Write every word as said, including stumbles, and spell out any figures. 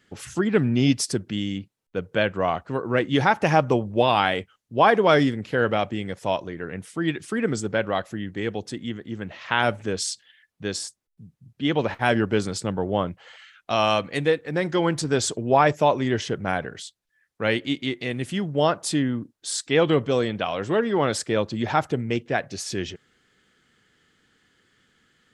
freedom needs to be the bedrock, right? You have to have the why. Why do I even care about being a thought leader? And freedom, freedom is the bedrock for you to be able to even, even have this, this, be able to have your business, number one. Um, and then, and then go into this, why thought leadership matters, right? It, it, and if you want to scale to a billion dollars, wherever you want to scale to, you have to make that decision.